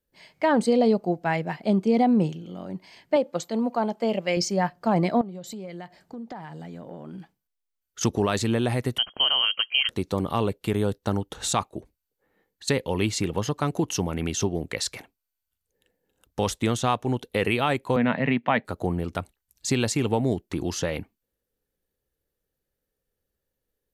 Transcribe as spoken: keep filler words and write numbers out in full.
Käyn siellä joku päivä, en tiedä milloin. Veipposten mukana terveisiä, kai ne on jo siellä, kun täällä jo on. Sukulaisille lähetetyt kortit on allekirjoittanut Saku. Se oli Silvosokan kutsumanimi suvun kesken. Posti on saapunut eri aikoina eri paikkakunnilta, sillä Silvo muutti usein.